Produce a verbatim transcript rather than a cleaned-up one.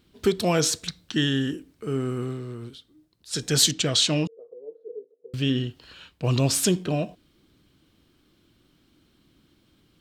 Peut-on expliquer euh, cette situation pendant cinq ans?